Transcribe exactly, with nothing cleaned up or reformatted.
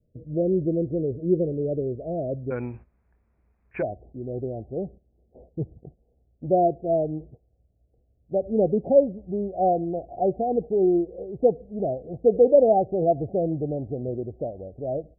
one dimension is even and the other is odd, then check, you know the answer. but, um, but, you know, because the um, isometry, so, you know, so they better actually have the same dimension maybe to start with, right?